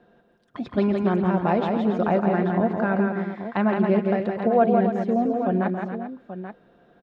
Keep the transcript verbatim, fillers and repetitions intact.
Ich bringe jetzt mal ein paar Beispiele, so allgemeine Aufgaben. Einmal die weltweite Koordination von Nationen.